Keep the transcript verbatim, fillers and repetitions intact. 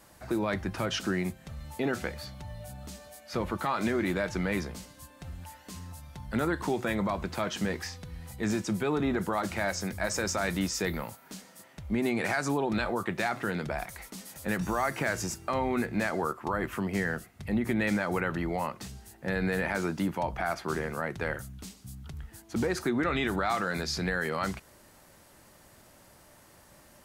exactly like the touchscreen interface. So for continuity, that's amazing. Another cool thing about the TouchMix is its ability to broadcast an S S I D signal, meaning it has a little network adapter in the back, and it broadcasts its own network right from here, and you can name that whatever you want. And then it has a default password in right there. So basically, we don't need a router in this scenario. I'm